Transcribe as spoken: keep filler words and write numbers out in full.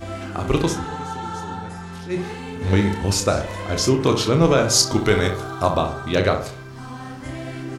A proto tři moji hosté, ať jsou to členové skupiny Abba Yaga.